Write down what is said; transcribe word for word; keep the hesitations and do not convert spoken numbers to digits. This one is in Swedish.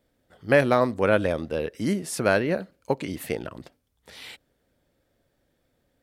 mellan våra länder i Sverige och i Finland.